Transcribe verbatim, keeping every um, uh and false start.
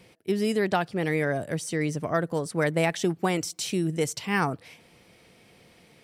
it was either a documentary or a, or a series of articles where they actually went to this town.